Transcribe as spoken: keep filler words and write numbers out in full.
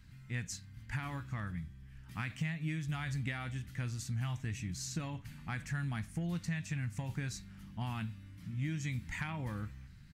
It's power carving. I can't use knives and gouges because of some health issues. So I've turned my full attention and focus on using power